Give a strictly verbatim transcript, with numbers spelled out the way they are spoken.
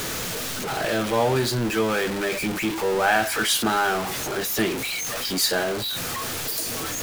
"I have always enjoyed making people laugh or smile or think," he says.